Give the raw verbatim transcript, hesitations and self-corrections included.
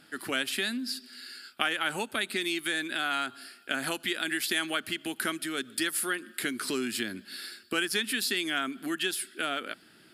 your questions. I, I hope I can even uh, uh, help you understand why people come to a different conclusion. But it's interesting. Um, we're just... Uh,